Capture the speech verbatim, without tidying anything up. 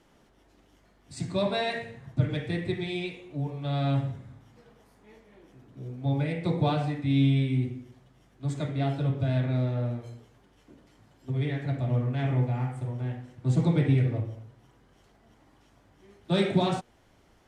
Siccome, permettetemi un, uh, un momento quasi di, non scambiatelo per, uh, non mi viene anche la parola, non è arroganza, non è, non so come dirlo. Noi qua